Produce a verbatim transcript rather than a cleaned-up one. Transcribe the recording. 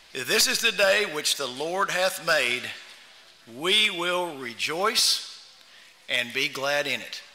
This is the day which the Lord hath made. We will rejoice and be glad in it.